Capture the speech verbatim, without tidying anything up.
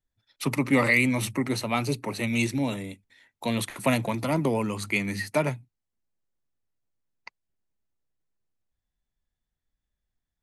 su propio reino, sus propios avances por sí mismo, eh, con los que fuera encontrando o los que necesitara.